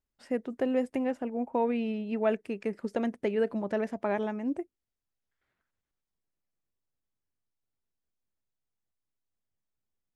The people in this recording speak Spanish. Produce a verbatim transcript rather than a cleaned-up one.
O sea, tú tal vez tengas algún hobby igual que, que justamente te ayude como tal vez a apagar la mente.